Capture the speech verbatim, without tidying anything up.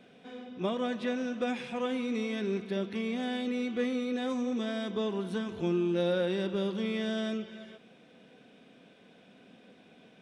مرج البحرين يلتقيان بينهما برزخ لا يبغيان